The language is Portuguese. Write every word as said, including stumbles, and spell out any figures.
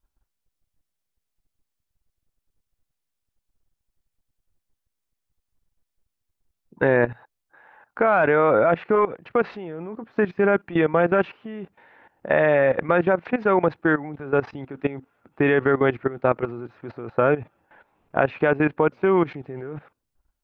É. Cara, eu acho que eu, tipo assim, eu nunca precisei de terapia, mas acho que, é, mas já fiz algumas perguntas assim que eu tenho, teria vergonha de perguntar para as outras pessoas, sabe? Acho que às vezes pode ser útil, entendeu?